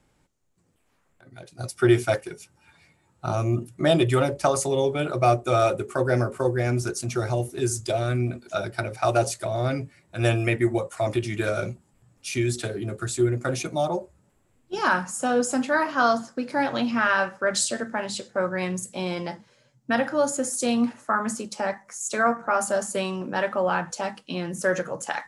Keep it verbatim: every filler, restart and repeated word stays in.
I imagine that's pretty effective. Um, Amanda, do you want to tell us a little bit about the, the program or programs that Centura Health is done, uh, kind of how that's gone, and then maybe what prompted you to choose to, you know, pursue an apprenticeship model? Yeah, so Centura Health, we currently have registered apprenticeship programs in medical assisting, pharmacy tech, sterile processing, medical lab tech, and surgical tech.